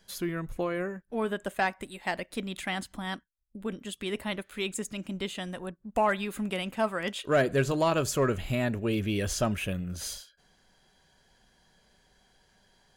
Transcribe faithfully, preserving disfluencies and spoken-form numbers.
through your employer. Or that the fact that you had a kidney transplant wouldn't just be the kind of pre-existing condition that would bar you from getting coverage. Right, there's a lot of sort of hand-wavy assumptions.